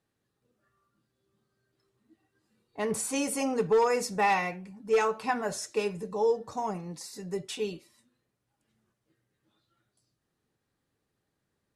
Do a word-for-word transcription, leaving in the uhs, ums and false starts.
And seizing the boy's bag, the alchemist gave the gold coins to the chief.